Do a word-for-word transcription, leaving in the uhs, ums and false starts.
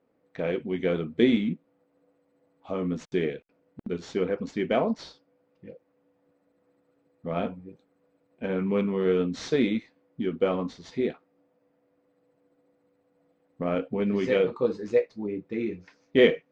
Okay, we go to B, home is there. Let's see what happens to your balance. Yep. Right? And when we're in C, your balance is here. Right? When is we that go because is that where D is? Yeah.